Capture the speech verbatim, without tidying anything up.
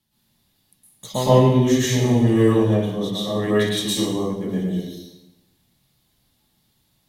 Convolutional neural networks are great to work with images.